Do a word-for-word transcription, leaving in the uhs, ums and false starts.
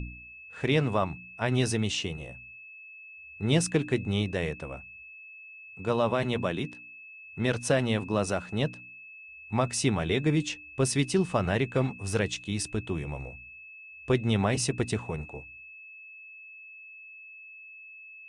Хрен вам, а не замещение. Несколько дней до этого. Голова не болит? Мерцания в глазах нет? Максим Олегович посветил фонариком в зрачки испытуемому. Поднимайся потихоньку.